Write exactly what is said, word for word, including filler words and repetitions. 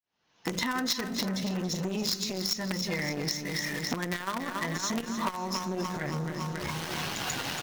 The township contains these two cemeteries, Linnell and Saint Paul's Lutheran.